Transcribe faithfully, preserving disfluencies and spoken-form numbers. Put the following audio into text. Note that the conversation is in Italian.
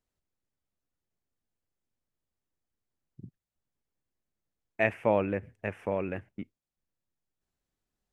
È folle, è folle.